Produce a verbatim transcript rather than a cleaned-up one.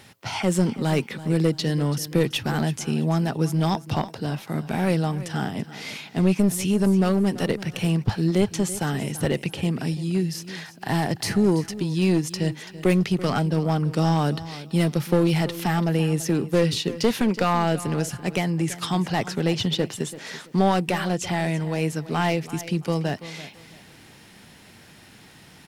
peasant-like religion or spirituality, one that was not popular for a very long time. And we can see the moment that it became politicized, that it became a use, uh, a tool to be used to bring people under one God. You know, before we had families who worshiped different gods, and it was, again, these complex relationships, this more egalitarian ways of life, these people that